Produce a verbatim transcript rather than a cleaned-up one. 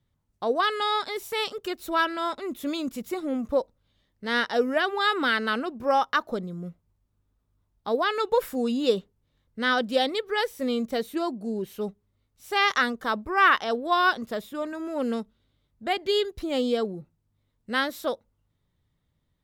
Ɔwɔ no nse nketewa no ntumi ntete ho mpo na awura mu ama n'ano borɔ akɔ ne mu. Ɔwɔ no bo fuu yie, na ɔde anibereɛ senee ntasuo guu so sɛ anka borɔ a ɛwɔ ntasuo no mu no bɛdi mpeaa yi awu. Nanso,